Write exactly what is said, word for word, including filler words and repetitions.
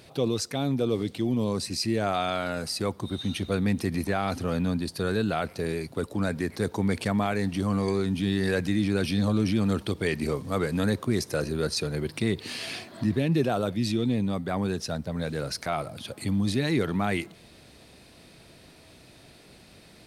Lo scandalo, perché uno si sia si occupi principalmente di teatro e non di storia dell'arte, qualcuno ha detto è come chiamare in ginecolo, in, la dirige la ginecologia un ortopedico. Vabbè, non è questa la situazione, perché dipende dalla visione che noi abbiamo del Santa Maria della Scala. Cioè, i musei ormai